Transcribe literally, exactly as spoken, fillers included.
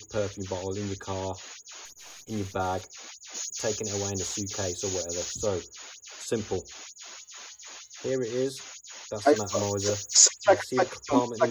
perfume bottle in your car, in your bag, taking it away in a suitcase or whatever. So simple. Here it is. That's an atomizer. You see the compartment